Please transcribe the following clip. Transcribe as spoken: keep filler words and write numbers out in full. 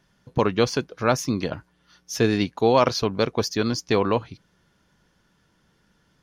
Por Joseph Ratzinger, se dedicó a resolver cuestiones teológicas.